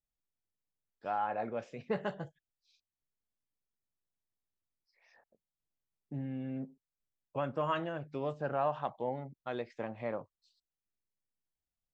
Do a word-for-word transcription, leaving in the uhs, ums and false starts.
Cara, algo así. Mm, ¿Cuántos años estuvo cerrado Japón al extranjero?